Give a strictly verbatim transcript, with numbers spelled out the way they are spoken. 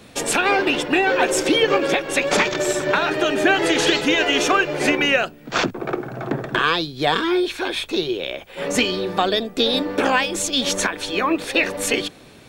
Ich zahle nicht mehr als vierundvierzig Cent. achtundvierzig steht hier, die schulden Sie mir. Ah ja, ich verstehe. Sie wollen den Preis, ich zahle vierundvierzig.